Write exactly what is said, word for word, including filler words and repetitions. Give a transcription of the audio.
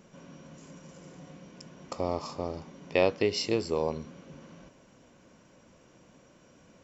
каха пятый сезон